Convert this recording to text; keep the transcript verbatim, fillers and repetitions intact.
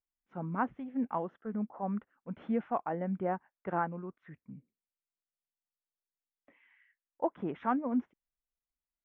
zur massiven Ausbildung kommt und hier vor allem der Granulozyten. Okay, schauen wir uns